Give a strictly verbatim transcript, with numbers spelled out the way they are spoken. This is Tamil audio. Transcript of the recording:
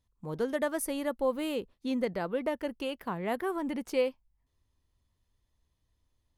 முதல் தடவ செய்றப்போவே இந்த டபுள் டக்கர் கேக் அழகா வந்துடுச்சே...